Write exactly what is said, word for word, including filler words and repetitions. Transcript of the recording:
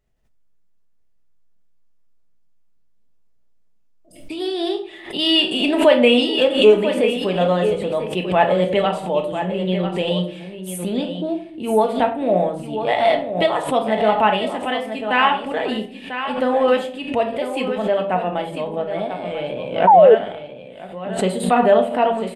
Sim, e, e não foi nem. Ele, eu nem sei se foi na adolescência ou não, porque pa- é, pelas fotos, um menino tem cinco e o outro tá com onze. É, pelas fotos, né? Pela aparência, parece que tá por aí. Então eu acho que pode ter sido quando ela tava mais nova, né? É, agora, não sei se os pais dela ficaram muito